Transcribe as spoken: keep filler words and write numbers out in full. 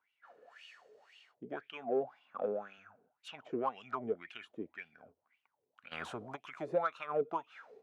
이것도 뭐 어, 참 좋은 원동력이 될 수도 있겠네요. 그래서 뭐 그렇게 홍학하는 거